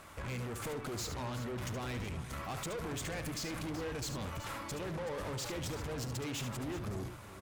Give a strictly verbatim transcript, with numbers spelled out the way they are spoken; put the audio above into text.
and your focus on your driving. October is Traffic Safety Awareness Month. To learn more or schedule a presentation for your group,